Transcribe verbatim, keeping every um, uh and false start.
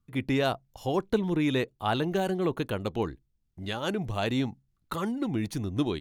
കിട്ടിയ ഹോട്ടൽ മുറിയിലെ അലങ്കാരങ്ങളൊക്കെ കണ്ടപ്പോൾ ഞാനും ഭാര്യയും കണ്ണുമിഴിച്ച് നിന്നുപോയി.